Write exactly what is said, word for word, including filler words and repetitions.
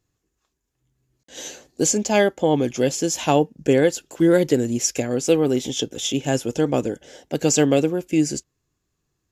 This entire poem addresses how Barrett's queer identity scours the relationship that she has with her mother, because her mother refuses